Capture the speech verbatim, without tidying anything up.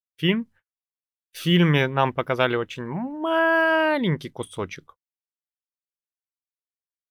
фильм. В фильме нам показали очень маленький кусочек